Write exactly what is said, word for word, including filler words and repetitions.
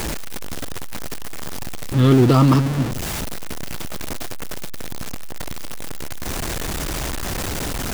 حلو ده اهم حاجه.